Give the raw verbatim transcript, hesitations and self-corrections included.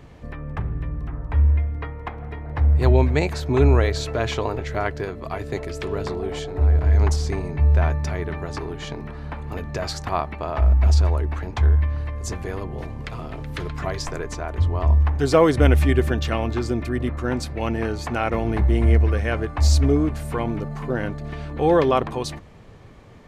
Yeah, what makes Moonrace special and attractive, I think, is the resolution. I, I haven't seen that tight of resolution on a desktop uh, S L A printer that's available uh, for the price that it's at as well. There's always been a few different challenges in three D prints. One is not only being able to have it smooth from the print, or a lot of post